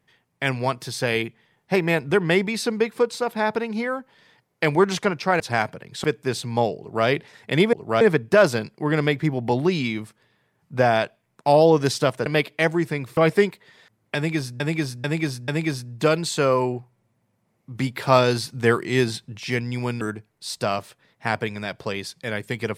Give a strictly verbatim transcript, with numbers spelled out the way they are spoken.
and want to say, hey, man, there may be some Bigfoot stuff happening here, and we're just going to try what's happening. So fit this mold, right? And even right, if it doesn't, we're going to make people believe that all of this stuff that make everything. So I think, I think is, I think is, I think is, I think is done so because there is genuine stuff happening in that place, and I think it